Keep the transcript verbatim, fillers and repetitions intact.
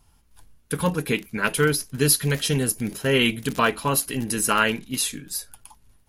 To complicate matters, this connection has been plagued by cost and design issues.